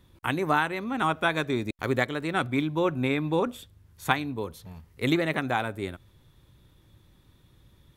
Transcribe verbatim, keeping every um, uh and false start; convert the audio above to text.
අනිවාර්යයෙන්ම නවත්තා ගත යුතුයි. අපි දැකලා තියෙනවා Billboard, name boards, sign boards එලි වෙනකන් දාලා තියෙනවා.